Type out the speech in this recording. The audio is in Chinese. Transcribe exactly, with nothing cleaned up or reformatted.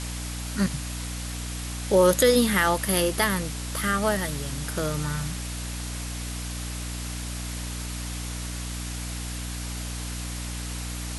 嗯，我最近还 OK， 但他会很严苛吗？